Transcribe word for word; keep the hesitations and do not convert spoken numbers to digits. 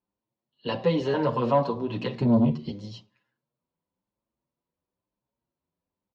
La paysanne revint au bout de quelques minutes et dit